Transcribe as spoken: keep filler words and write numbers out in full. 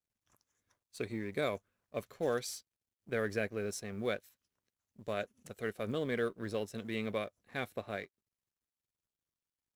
So here you go. Of course, they're exactly the same width, but the thirty-five millimeter results in it being about half the height.